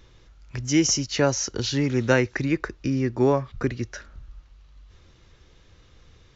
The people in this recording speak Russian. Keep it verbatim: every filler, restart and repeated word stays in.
Где сейчас жили Дай Крик и его Крид?